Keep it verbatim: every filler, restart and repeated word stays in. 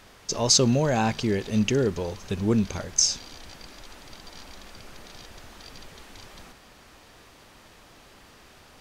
It's also more accurate and durable than wooden parts.